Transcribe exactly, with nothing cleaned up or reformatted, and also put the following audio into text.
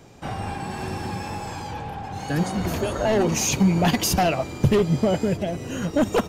Don't you oh, Max had a big moment there.